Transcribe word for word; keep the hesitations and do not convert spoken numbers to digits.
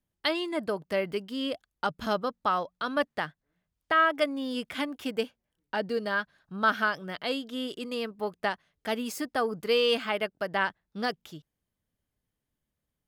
ꯑꯩꯅ ꯗꯣꯛꯇꯔꯗꯒꯤ ꯑꯐꯕ ꯄꯥꯎ ꯑꯃꯠꯇ ꯇꯥꯒꯅꯤ ꯈꯟꯈꯤꯗꯦ ꯑꯗꯨꯅ ꯃꯍꯥꯛꯅ ꯑꯩꯒꯤ ꯏꯅꯦꯝꯄꯣꯛꯇ ꯀꯔꯤꯁꯨ ꯇꯧꯗ꯭ꯔꯦ ꯍꯥꯏꯔꯛꯄꯗ ꯉꯛꯈꯤ꯫